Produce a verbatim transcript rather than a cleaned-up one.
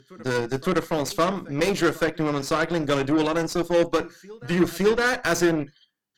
the, the Tour de France Femmes, major effect in women's cycling, going to do a lot and so forth. But do you feel that, as in,